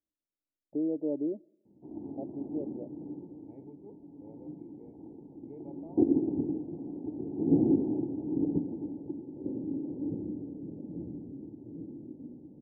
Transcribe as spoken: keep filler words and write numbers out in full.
ठीक है, तो अभी आप पूछिए क्या? नहीं पूछो, चलो ठीक है। ये बताओ